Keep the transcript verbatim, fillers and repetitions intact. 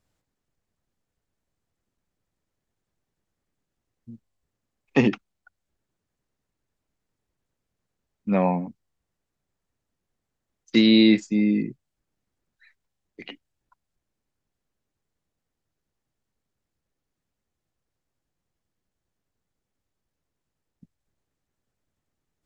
No, sí, sí.